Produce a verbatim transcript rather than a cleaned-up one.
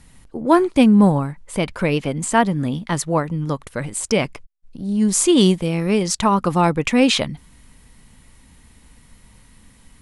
"One thing more," said Craven suddenly as Wharton looked for his stick. "You see, there is talk of arbitration."